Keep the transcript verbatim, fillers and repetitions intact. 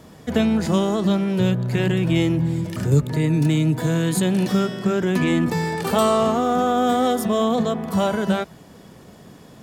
жолын өткерген, көктем мен көзін көп көрген, қаз болып қардан